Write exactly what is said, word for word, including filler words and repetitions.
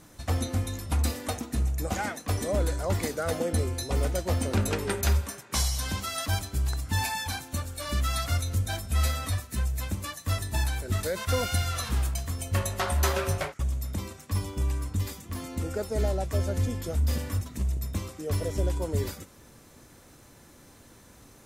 No, down. No, ok, down, muy bien. Mandate a acostar, muy bien. Perfecto. Búscate la lata de salchicha y ofrécele comida.